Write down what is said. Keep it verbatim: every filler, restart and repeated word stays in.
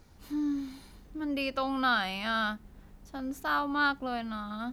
มันดีตรงไหนอ่ะฉันเศร้ามากเลยนะ